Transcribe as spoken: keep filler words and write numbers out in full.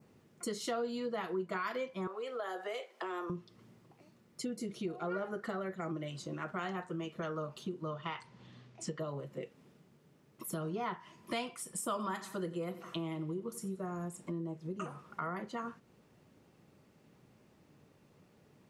to show you that we got it and we love it. Um, too, too cute. I love the color combination. I probably have to make her a little cute little hat to go with it. So, yeah, thanks so much for the gift, and we will see you guys in the next video. All right, y'all?